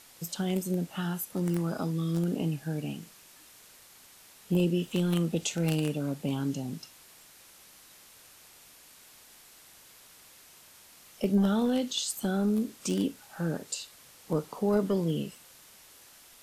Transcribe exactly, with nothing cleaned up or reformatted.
those times in the past when you were alone and hurting, maybe feeling betrayed or abandoned. Acknowledge some deep hurt or core belief